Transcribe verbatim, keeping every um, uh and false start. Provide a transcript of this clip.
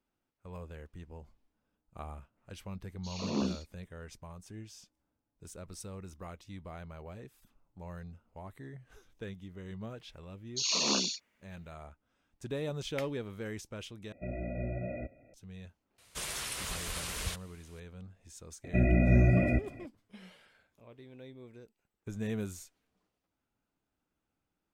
Hello there, people. Uh, I just want to take a moment to thank our sponsors. This episode is brought to you by my wife, Lauren Walker. Thank you very much. I love you. And uh, today on the show, we have a very special guest. To me, he's waving on the camera, but he's waving. He's so scared. Oh, I didn't even know you moved it. His name is